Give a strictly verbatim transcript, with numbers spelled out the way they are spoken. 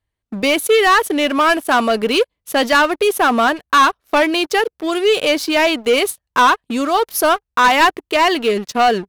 बेसी रास निर्माण सामग्री, सजावटी सामान आ फर्नीचर पूर्वी एशियाई देश आ यूरोप सँ आयात कयल गेल छल।